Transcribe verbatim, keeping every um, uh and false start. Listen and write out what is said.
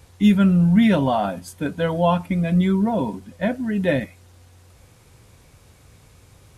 even realize that they're walking a new road every day.